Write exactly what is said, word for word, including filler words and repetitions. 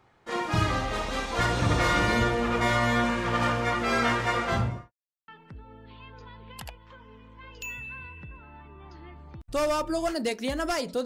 तो अब आप लोगों ने देख लिया ना भाई। तो